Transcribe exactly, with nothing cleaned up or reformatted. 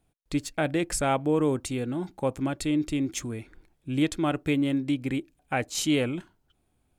Tich adek saa aboro otieno koth matin tin chwe. Liet mar piny en digri achiel